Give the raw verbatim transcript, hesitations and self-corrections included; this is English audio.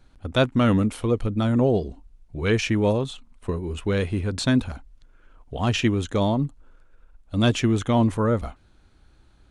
At that moment Philip had known all, where she was, for it was where he had sent her, why she was gone, and that she was gone forever.